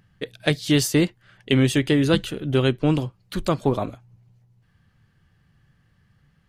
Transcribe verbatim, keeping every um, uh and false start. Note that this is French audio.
acquiescer et Monsieur Cahuzac de répondre: tout un programme.